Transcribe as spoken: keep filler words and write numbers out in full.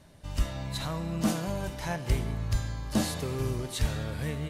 छाउन थाले जस्तो छ है